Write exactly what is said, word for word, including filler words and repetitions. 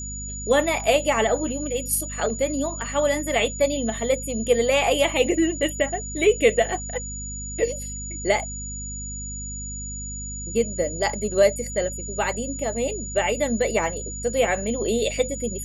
وانا اجي على اول يوم العيد الصبح او تاني يوم احاول انزل اعيد تاني المحلات يمكن الاقي اي حاجه. ليه كده؟ لا جدا، لا دلوقتي اختلفت. وبعدين كمان بعيدا بقى يعني ابتدوا يعملوا ايه حته ان